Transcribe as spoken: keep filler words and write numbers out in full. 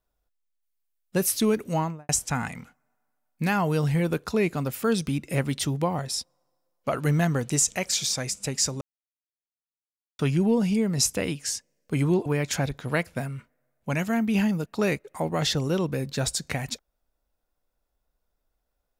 Let's do it one last time. Now we'll hear the click on the first beat every two bars. But remember, this exercise takes a lot. So you will hear mistakes, but you will where I try to correct them. Whenever I'm behind the click, I'll rush a little bit just to catch up.